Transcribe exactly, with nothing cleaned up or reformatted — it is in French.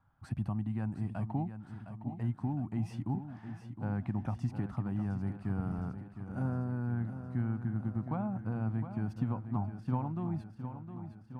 C'est Peter Milligan et Aiko, ou Aiko ou A C O, euh, qui est donc l'artiste qui avait travaillé avec euh, euh, que, que, que, que quoi euh, avec Steve, non, Steve Orlando, oui, Steve Orlando, oui.